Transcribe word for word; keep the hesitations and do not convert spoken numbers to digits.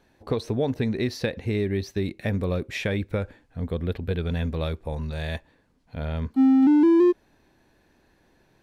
Of course, the one thing that is set here is the envelope shaper. I've got a little bit of an envelope on there. Um,